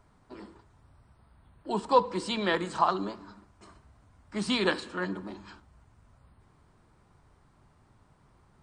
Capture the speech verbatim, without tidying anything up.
उसको किसी marriage hall में, किसी रेस्टोरेंट में